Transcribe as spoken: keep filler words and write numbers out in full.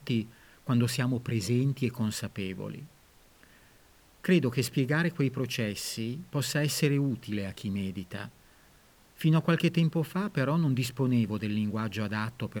quando siamo presenti e consapevoli. Credo che spiegare quei processi possa essere utile a chi medita. Fino a qualche tempo fa però non disponevo del linguaggio adatto per